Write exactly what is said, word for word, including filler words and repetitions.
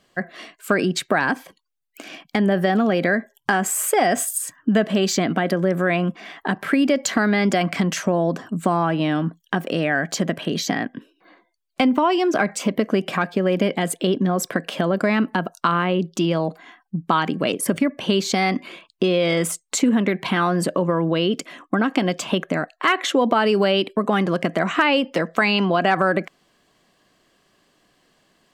for each breath. And the ventilator assists the patient by delivering a predetermined and controlled volume of air to the patient. And volumes are typically calculated as eight mils per kilogram of ideal body weight. So if your patient is two hundred pounds overweight, we're not going to take their actual body weight. We're going to look at their height, their frame, whatever, to